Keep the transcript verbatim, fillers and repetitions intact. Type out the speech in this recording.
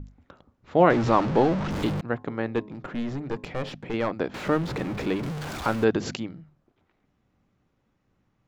For example, it recommended increasing the cash payout that firms can claim under the scheme.